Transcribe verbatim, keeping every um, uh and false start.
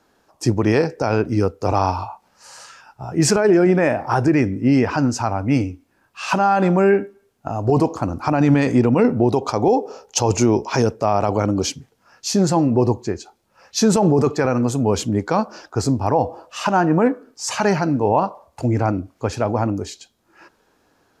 디브리의 딸이었더라. 이스라엘 여인의 아들인 이 한 사람이 하나님을 모독하는, 하나님의 이름을 모독하고 저주하였다라고 하는 것입니다. 신성 모독죄죠. 신성 모독죄라는 것은 무엇입니까? 그것은 바로 하나님을 살해한 것과 동일한 것이라고 하는 것이죠.